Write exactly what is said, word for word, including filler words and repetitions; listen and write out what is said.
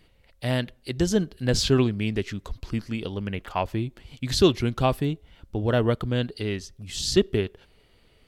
And it doesn't necessarily mean that you completely eliminate coffee. You can still drink coffee, but what I recommend is you sip it